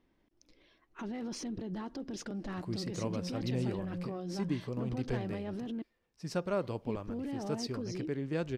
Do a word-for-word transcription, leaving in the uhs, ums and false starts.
Avevo sempre dato per scontato cui si che trova se ti piace fare una cosa, si dicono indipendenti. Averne... Si saprà dopo Eppure, la manifestazione che per il viaggio